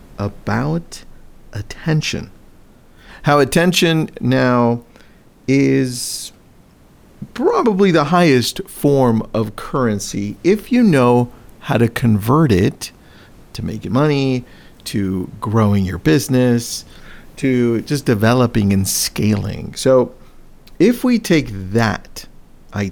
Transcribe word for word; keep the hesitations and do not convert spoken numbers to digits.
about attention. How attention now is probably the highest form of currency if you know how to convert it to making money, to growing your business, to just developing and scaling. So if we take that